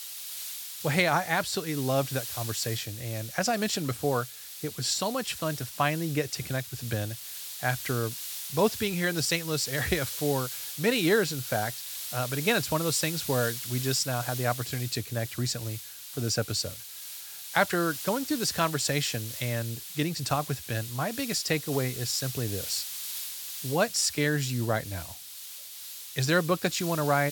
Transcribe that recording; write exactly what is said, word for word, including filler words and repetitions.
Well, hey, I absolutely loved that conversation. And as I mentioned before, it was so much fun to finally get to connect with Ben after both being here in the Saint Louis area for many years, in fact. Uh, but again, it's one of those things where we just now had the opportunity to connect recently for this episode. After going through this conversation and getting to talk with Ben, my biggest takeaway is simply this. What scares you right now? Is there a book that you want to write?